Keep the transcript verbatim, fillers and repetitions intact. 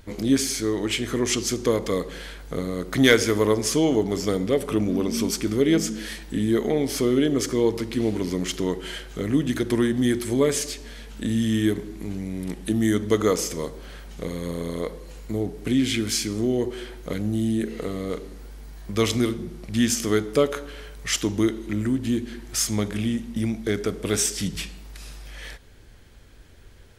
Есть очень хорошая цитата князя Воронцова, мы знаем, да, в Крыму Воронцовский дворец, и он в свое время сказал таким образом, что люди, которые имеют власть и имеют богатство, ну, прежде всего они должны действовать так, чтобы люди смогли им это простить.